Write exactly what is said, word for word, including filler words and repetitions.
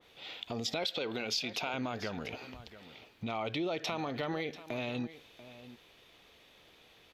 On this next play, we're going to see Ty Montgomery. Now, I do like Ty Montgomery, and